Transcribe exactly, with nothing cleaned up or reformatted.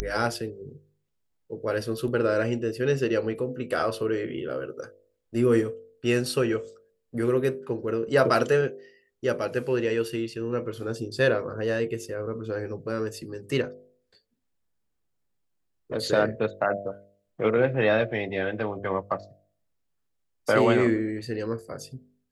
que hacen o cuáles son sus verdaderas intenciones, sería muy complicado sobrevivir, la verdad. Digo yo, pienso yo. Yo creo que concuerdo. Y aparte, y aparte podría yo seguir siendo una persona sincera, más allá de que sea una persona que no pueda decir mentiras. No sé. Exacto, exacto. Yo creo que sería definitivamente mucho más fácil. Pero bueno, Sí, sería más fácil.